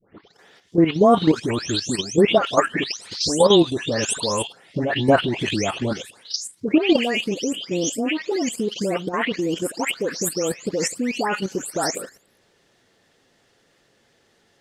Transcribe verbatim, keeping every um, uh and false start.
We loved what George was doing. We thought art could explode the status quo and that nothing could be off limits. Beginning in nineteen eighteen, Anderson and Keith mailed magazines with excerpts of George to their three thousand subscribers.